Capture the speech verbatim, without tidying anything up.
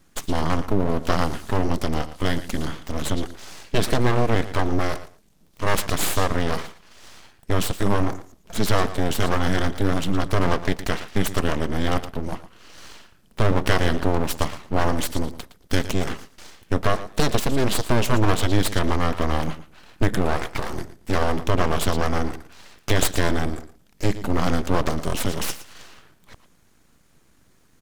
Mähän kuuluu tähän kolmantena lenkkinä tällaisen iskelmälyriikkamme raskas sarja, johon sisältyy sellainen heidän työhön sellainen todella pitkä historiallinen jatkuma. Toivo Kärjen koulusta valmistunut tekijä, joka tietysti mielessä toi suomalaisen iskelmän aikanaan nykyaikaan ja on todella sellainen keskeinen ikkuna hänen tuotantonsa.